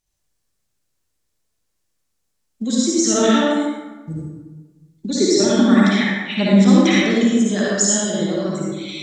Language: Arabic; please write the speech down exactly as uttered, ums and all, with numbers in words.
بُصّي بصراحة إمم. بُصّي بصراحة معاكِ حق، إحنا بنفوّت حاجات كتيرة أوي بسبب العلاقة دي.